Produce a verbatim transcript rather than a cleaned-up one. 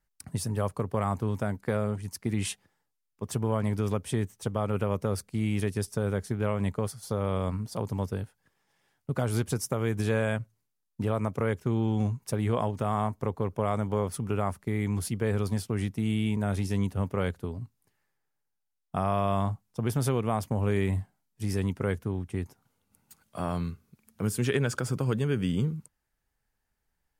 když jsem dělal v korporátu, tak vždycky, když potřeboval někdo zlepšit třeba dodavatelský řetězce, tak si vydal někoho z, z automotiv. Dokážu si představit, že dělat na projektu celého auta pro korporát nebo subdodávky musí být hrozně složitý na řízení toho projektu. A co bychom se od vás mohli řízení projektu učit? Um, já myslím, že i dneska se to hodně vyvíjí.